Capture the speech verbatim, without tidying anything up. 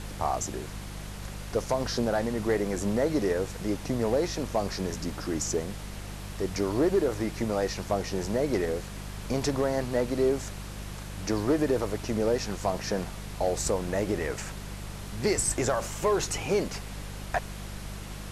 positive. The function that I'm integrating is negative, the accumulation function is decreasing, the derivative of the accumulation function is negative, integrand negative, derivative of accumulation function also negative. This is our first hint